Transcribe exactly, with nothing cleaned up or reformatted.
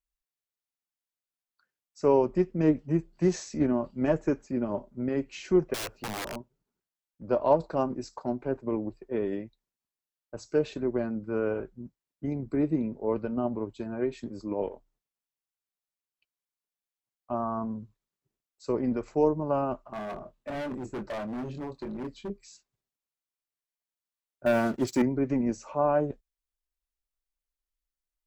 So this make this, this you know method you know make sure that you know the outcome is compatible with A, especially when the inbreeding or the number of generations is low. Um, so in the formula, uh, N is the dimension of the matrix, and if the inbreeding is high,